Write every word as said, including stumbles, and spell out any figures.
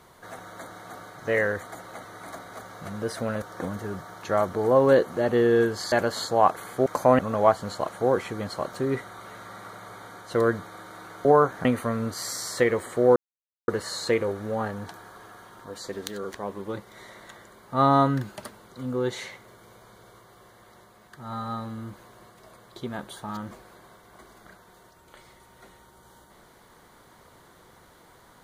there. And this one is going to the job below it. That is at a slot four. I don't know why it's in slot four. It should be in slot two. So we're four running from SATA four to SATA one, or SATA zero probably. Um, English. Um, key map's fine.